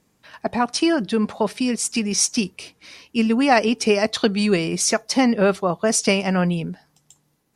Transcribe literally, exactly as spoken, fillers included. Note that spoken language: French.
À partir d'un profil stylistique, il lui a été attribué certaines œuvres restées anonymes.